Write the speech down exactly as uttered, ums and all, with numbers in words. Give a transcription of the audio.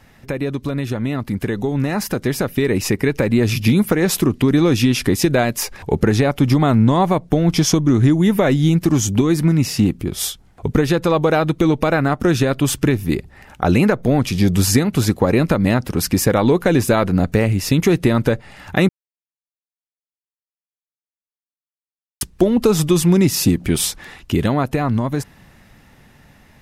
A Secretaria do Planejamento entregou nesta terça-feira às secretarias de Infraestrutura e Logística e Cidades o projeto de uma nova ponte sobre o rio Ivaí entre os dois municípios. O projeto elaborado pelo Paraná Projetos prevê, além da ponte de duzentos e quarenta metros que será localizada na P R cento e oitenta, a pontas dos municípios, que irão até a nova